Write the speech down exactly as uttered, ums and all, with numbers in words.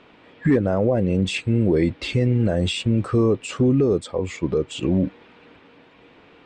越南万年青为天南星科粗肋草属的植物。